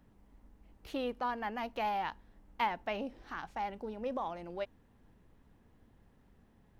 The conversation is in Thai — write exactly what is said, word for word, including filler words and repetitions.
ทีตอนนั้นนะแกแอบไปหาแฟนกูยังไม่บอกเลยนะเว้ย